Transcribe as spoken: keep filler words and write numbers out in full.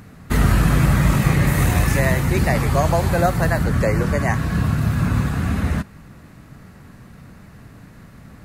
Xe chiếc này thì có bốn cái lớp phải là cực kỳ luôn cả nhà.